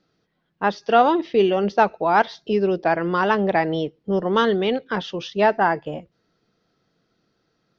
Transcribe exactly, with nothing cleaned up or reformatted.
Es troba en filons de quars hidrotermal en granit, normalment associat a aquest.